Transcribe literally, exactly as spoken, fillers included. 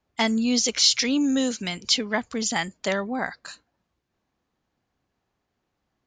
and use extreme movement to represent their work.